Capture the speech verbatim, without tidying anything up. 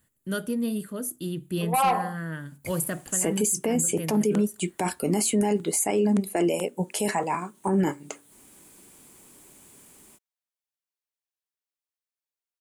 no tiene hijos y piensa o está Cette espèce est endémique du parc national de Silent Valley au Kerala, en Inde.